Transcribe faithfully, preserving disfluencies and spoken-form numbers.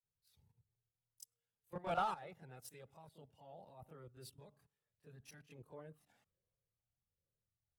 For what I, and that's the Apostle Paul, author of this book, to the church in Corinth,